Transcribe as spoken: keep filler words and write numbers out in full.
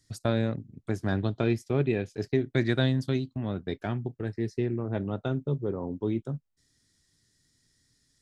estado, pues me han contado historias. Es que pues yo también soy como de campo, por así decirlo, o sea, no tanto, pero un poquito.